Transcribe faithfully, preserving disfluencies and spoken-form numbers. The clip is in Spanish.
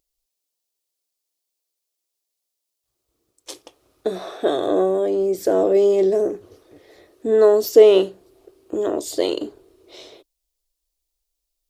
Ay, Isabela, no sé, no sé.